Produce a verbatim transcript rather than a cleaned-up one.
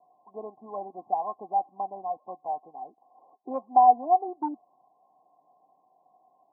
getting too early to travel because that's Monday Night Football tonight. If Miami beats